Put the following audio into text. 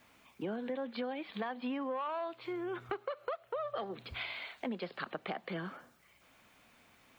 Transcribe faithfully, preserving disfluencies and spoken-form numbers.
Your little Joyce loves you all, too. Oh, let me just pop a pep pill.